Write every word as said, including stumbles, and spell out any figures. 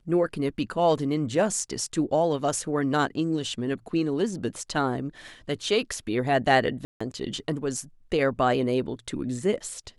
Nor can it be called an injustice to all of us who are not Englishmen of Queen Elizabeth's time that Shakespeare had that advantage and was thereby enabled to exist.